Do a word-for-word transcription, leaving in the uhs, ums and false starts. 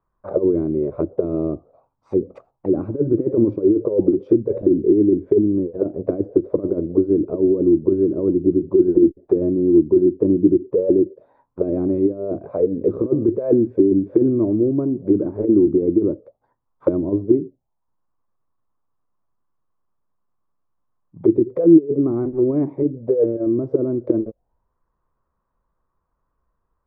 أوي يعني حتى ح- الأحداث بتاعتها مشيقة وبتشدك للإيه للفيلم، لا أنت عايز تتفرج على الجزء الأول، والجزء الأول يجيب الجزء التاني، والجزء التاني يجيب التالت. فيعني هي ح- الإخراج بتاع الف- الفيلم عموما بيبقى حلو بيعجبك. فاهم قصدي؟ بتتكلم عن واحد آه، مثلا كان